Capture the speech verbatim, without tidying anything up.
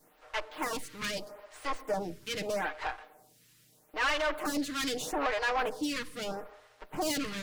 a caste-rank system in America. Now, I know time's running short, and I want to hear from the panel